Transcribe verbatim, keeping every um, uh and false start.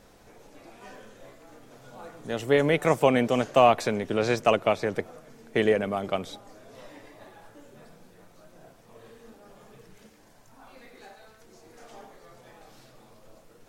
Jos vie mikrofonin tuonne taakse, niin kyllä se sitten alkaa sieltä hiljenemään kanssa.